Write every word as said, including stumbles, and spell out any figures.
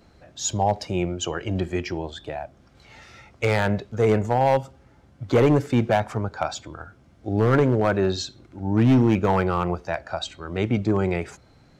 small teams or individuals get. And they involve getting the feedback from a customer, learning what is really going on with that customer, maybe doing a